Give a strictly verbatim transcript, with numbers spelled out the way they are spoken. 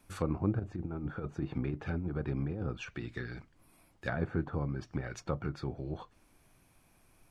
von hundertsiebenundvierzig Metern über dem Meeresspiegel. Der Eiffelturm ist mehr als doppelt so hoch